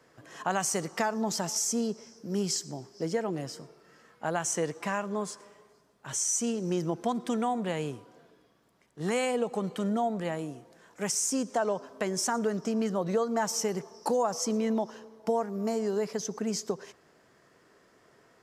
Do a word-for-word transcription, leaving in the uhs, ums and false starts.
Al acercarnos a sí mismo. ¿Leyeron eso? Al acercarnos a sí mismo. Pon tu nombre ahí. Léelo con tu nombre ahí. Recítalo pensando en ti mismo. Dios me acercó a sí mismo por medio de Jesucristo.